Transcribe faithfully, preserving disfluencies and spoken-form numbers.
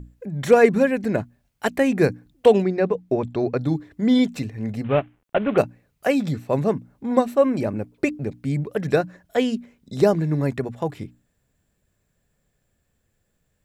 ꯗ꯭ꯔꯥꯏꯚꯔ ꯑꯗꯨꯅ ꯑꯇꯩꯒ ꯇꯣꯡꯃꯤꯟꯅꯕ ꯑꯣꯇꯣ ꯑꯗꯨ ꯃꯤ ꯆꯤꯜꯍꯟꯈꯤꯕ ꯑꯗꯨꯒ ꯑꯩꯒꯤ ꯐꯝꯐꯝ ꯃꯐꯝ ꯌꯥꯝꯅ ꯄꯤꯛꯅ ꯄꯤꯕ ꯑꯗꯨꯗ ꯑꯩ ꯌꯥꯝꯅ ꯅꯨꯡꯉꯥꯏꯇꯕ ꯐꯥꯎꯈꯤ꯫